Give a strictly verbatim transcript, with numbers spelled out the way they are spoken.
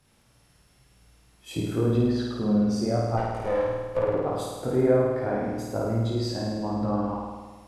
Ŝi fuĝis kun sia patro el Aŭstrio kaj instaliĝis en Londono.